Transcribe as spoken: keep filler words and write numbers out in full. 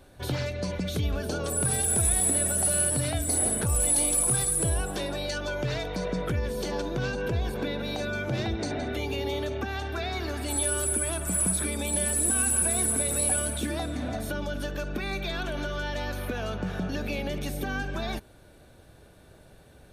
She was a bad bad, nevertheless. Calling it quits now, baby, I'm a wreck. Crash at my place, baby, you're a wreck. Thinking in a bad way, losing your grip. Screaming at my face, baby, don't trip. Someone took a peek, I don't know how that felt. Looking at you sideways.